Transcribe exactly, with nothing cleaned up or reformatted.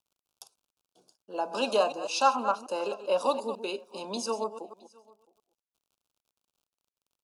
La brigade Charles Martel est regroupée et mise au repos.